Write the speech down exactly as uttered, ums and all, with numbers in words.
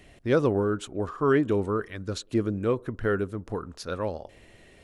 The other words were hurried over and thus given no comparative importance at all.